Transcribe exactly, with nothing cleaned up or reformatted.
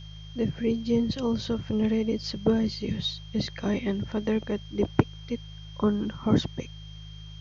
The Phrygians also venerated Sabazios, a sky and father god depicted on horseback.